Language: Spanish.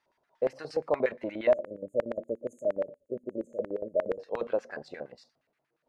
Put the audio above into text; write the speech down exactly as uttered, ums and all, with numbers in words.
Esto se convertiría en un formato que Summer utilizaría en varias otras canciones.